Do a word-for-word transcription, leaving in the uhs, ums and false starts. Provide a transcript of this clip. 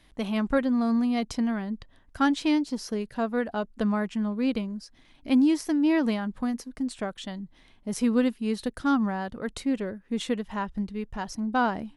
The hampered and lonely itinerant conscientiously covered up the marginal readings and used them merely on points of construction, as he would have used a comrade or tutor who should have happened to be passing by.